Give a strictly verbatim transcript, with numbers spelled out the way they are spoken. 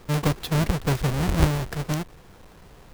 một câu chuyện rất là vững